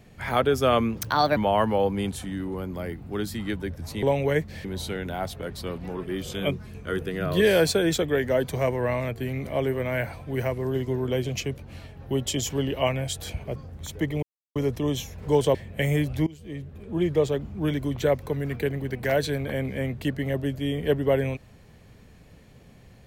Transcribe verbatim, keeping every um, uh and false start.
How does um Oliver Marmol mean to you, and like what does he give like the team? A long way in certain aspects of motivation, uh, everything else. Yeah, I said he's a great guy to have around. I think Oliver and I, we have a really good relationship, which is really honest. Uh, speaking with the truth goes up, and he do he really does a really good job communicating with the guys and, and, and keeping everything everybody on.